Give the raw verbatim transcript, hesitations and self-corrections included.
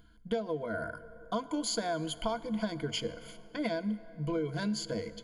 Delaware, Uncle Sam's Pocket Handkerchief, and Blue Hen State.